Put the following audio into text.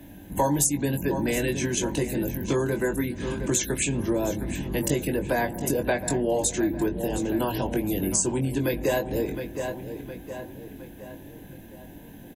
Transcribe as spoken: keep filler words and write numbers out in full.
Pharmacy benefit managers are taking a third of every prescription drug and taking it back to, back to Wall Street with them and not helping any. So we need to make that.